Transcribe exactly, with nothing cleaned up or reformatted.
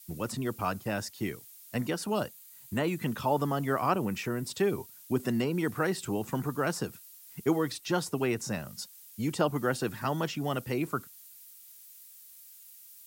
what's in your podcast queue. And guess what? Now you can call them on your auto insurance too with the Name Your Price tool from Progressive. It works just the way it sounds. You tell Progressive how much you want to pay for...